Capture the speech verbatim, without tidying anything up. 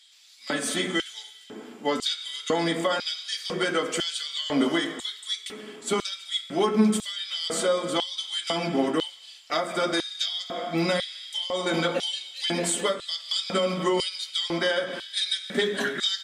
My secret was that we would only find a little bit of treasure along the way, quick, quick, so that we wouldn't find ourselves all the way down Bodo after the dark nightfall and the old wind swept Abandoned ruins down there in the pit black